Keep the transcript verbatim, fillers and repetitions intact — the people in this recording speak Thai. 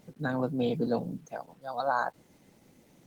นั่งรถเมล์ไปลงแถวเยาวราช